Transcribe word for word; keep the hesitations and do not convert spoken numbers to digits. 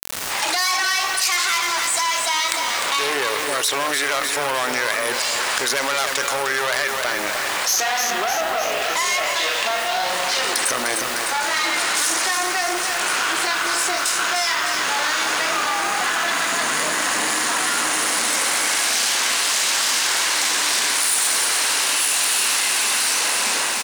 As long as you don't fall on your head, because then we'll have to call you a headbanger. Come in.